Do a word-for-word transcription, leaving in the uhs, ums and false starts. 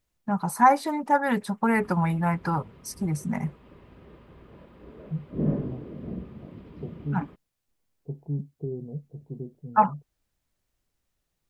なんか最初に食べるチョコレートも意外と好きですね。なんか特、はい。特定の特別あ、な。